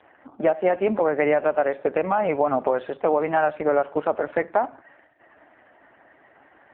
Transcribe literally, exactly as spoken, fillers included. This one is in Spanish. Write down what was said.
Ya hacía tiempo que quería tratar este tema y bueno, pues este webinar ha sido la excusa perfecta